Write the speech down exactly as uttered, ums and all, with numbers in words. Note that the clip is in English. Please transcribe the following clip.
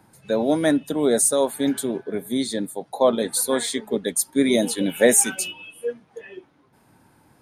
The woman threw herself into revision for college so she could experience university.